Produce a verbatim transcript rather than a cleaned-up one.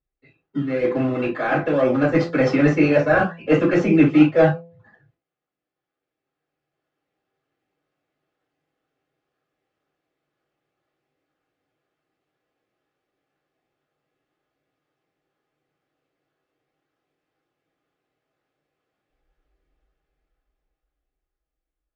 de comunicarte o algunas expresiones que digas, ah, ¿esto qué significa?